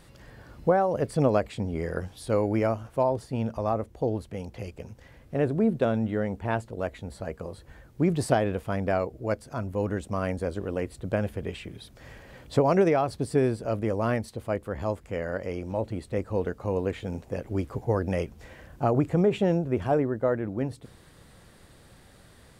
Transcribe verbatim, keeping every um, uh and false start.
Well, it's an election year, so we have all seen a lot of polls being taken. And as we've done during past election cycles, we've decided to find out what's on voters' minds as it relates to benefit issues. So under the auspices of the Alliance to Fight for Healthcare, a multi-stakeholder coalition that we coordinate, uh, we commissioned the highly regarded Winston